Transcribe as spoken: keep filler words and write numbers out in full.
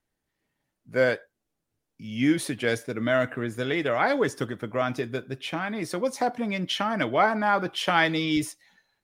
that you suggest that America is the leader. I always took it for granted that the Chinese. So what's happening in China? Why are now the Chinese